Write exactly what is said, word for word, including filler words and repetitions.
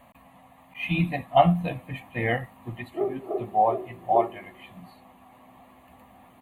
She is an unselfish player who distributes the ball in all directions.